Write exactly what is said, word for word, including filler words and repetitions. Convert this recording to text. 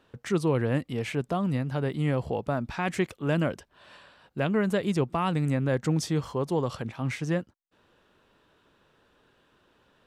制作人也是当年他的音乐伙伴 Patrick Leonard， 两个人在一九八零年代中期合作了很长时间。